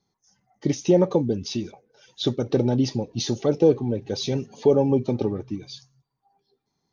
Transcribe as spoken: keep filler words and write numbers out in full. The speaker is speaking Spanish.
Cristiano convencido, su paternalismo y su falta de comunicación fueron muy controvertidas.